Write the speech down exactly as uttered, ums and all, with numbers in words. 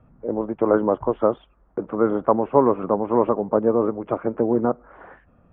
hemos dicho las mismas cosas, entonces estamos solos, estamos solos acompañados de mucha gente buena